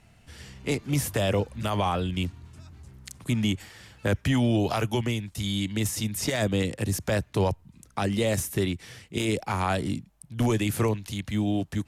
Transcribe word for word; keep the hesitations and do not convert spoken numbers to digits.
e mistero Navalny. Quindi eh, più argomenti messi insieme rispetto a, agli esteri e ai due dei fronti più, più